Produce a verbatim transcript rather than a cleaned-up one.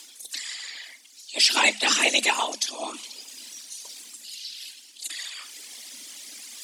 Hier schreibt der heilige Autor: